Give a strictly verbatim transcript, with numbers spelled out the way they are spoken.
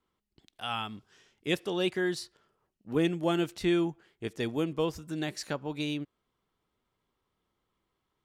Um, if the Lakers win one of two, if they win both of the next couple games,